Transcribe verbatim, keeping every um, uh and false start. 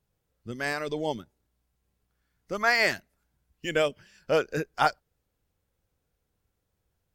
The man or the woman? The man. You know, uh, I,